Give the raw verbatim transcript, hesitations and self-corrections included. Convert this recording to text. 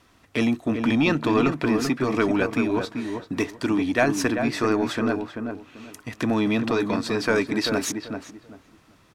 El incumplimiento de los principios regulativos destruirá el servicio devocional. Este movimiento de conciencia de Krishna